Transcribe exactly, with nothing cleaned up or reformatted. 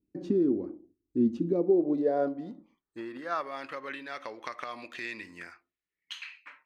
kyewa ekigaba obuyambi eri abantu abalina akawuka ka mukenenya.